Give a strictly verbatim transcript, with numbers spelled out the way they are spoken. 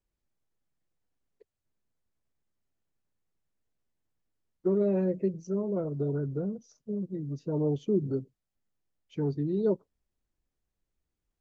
Dove, che zona dovrebbe essere? Quindi siamo al sud. Diciamo sì, io